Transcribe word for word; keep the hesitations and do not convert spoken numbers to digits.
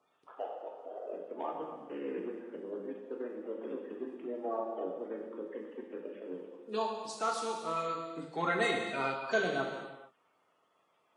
نو ستاسو کورنۍ کله نه